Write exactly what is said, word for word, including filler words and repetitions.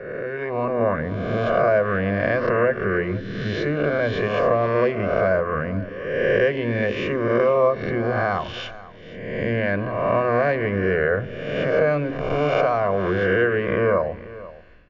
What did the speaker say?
One morning, Miss Clavering at the rectory received a message from Lady Clavering, begging that she would go up to the house. And, on arriving there, she found that the poor child was very ill.